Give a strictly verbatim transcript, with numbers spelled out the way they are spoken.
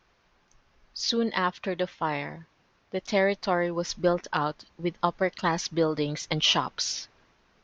Soon after the fire, the territory was built out with upper-class buildings and shops.